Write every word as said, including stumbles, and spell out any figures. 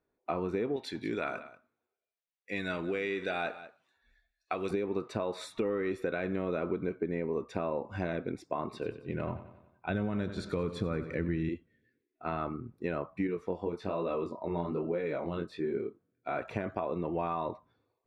I was able to do that in a way that I was able to tell stories that I know that I wouldn't have been able to tell had I been sponsored. You know, I didn't want to just go to like every, um, you know, beautiful hotel that was along the way. I wanted to uh, camp out in the wild